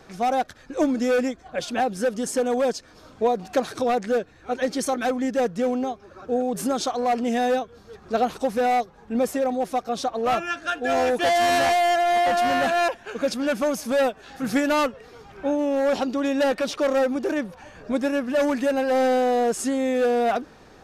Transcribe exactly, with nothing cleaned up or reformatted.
الفريق الام ديالي عشت معاه بزاف ديال السنوات، وكنحققوا هذا الانتصار مع الوليدات ديالنا، ودزنا ان شاء الله للنهايه اللي غنحققوا فيها المسيره موفقه ان شاء الله. وكنتمنى وكنتمنى الفوز في, في الفينال. والحمد لله كنشكر المدرب المدرب الاول ديالنا السي